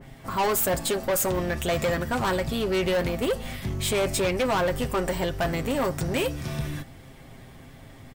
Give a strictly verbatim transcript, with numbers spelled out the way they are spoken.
House searching కోసం ఉన్నట్లయితే కనుక వాళ్ళకి ఈ వీడియో అనేది షేర్ చేయండి, వాళ్ళకి కొంత హెల్ప్ అనేది అవుతుంది.